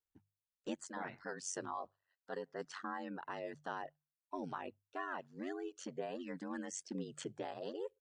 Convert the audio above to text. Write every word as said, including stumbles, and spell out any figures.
It's not right. personal. But at the time, I thought, oh my God, really? Today? You're doing this to me today?